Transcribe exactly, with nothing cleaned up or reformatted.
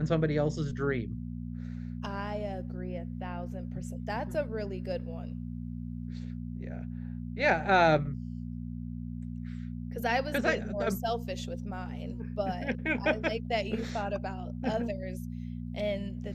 somebody else's dream. I agree a thousand percent. That's a really good one. Yeah. Yeah. Um, Because I was I, more I'm... selfish with mine, but I like that you thought about others and the